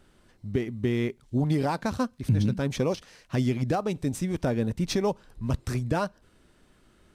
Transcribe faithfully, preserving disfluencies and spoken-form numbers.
ב- ב- הוא נראה ככה לפני mm-hmm. שנתיים שלוש, הירידה באינטנסיביות ההגנתית שלו מטרידה